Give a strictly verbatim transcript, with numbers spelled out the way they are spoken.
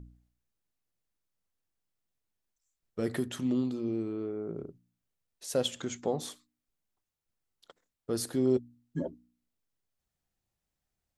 Bah, que tout le monde euh, sache ce que je pense. Parce que